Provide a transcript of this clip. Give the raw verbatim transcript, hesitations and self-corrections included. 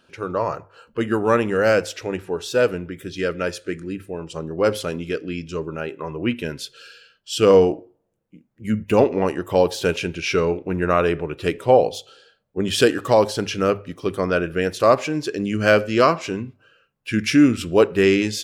turned on, but you're running your ads twenty-four seven because you have nice big lead forms on your website and you get leads overnight and on the weekends. So you don't want your call extension to show when you're not able to take calls. When you set your call extension up, you click on that advanced options and you have the option to choose what days